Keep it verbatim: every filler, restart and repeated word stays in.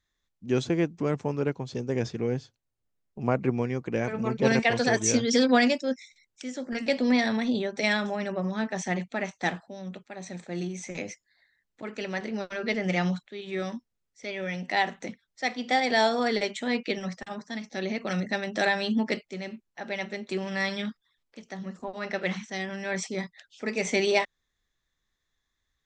Yo sé que tú en el fondo eres consciente que así lo es. Un matrimonio crea Pero porque mucha una carta, o sea, responsabilidad. si se supone que tú, si se supone que tú me amas y yo te amo y nos vamos a casar es para estar juntos, para ser felices, porque el matrimonio que tendríamos tú y yo sería un encarte. O sea, quita de lado el hecho de que no estamos tan estables económicamente ahora mismo, que tienes apenas veintiún años, que estás muy joven, que apenas estás en la universidad, porque sería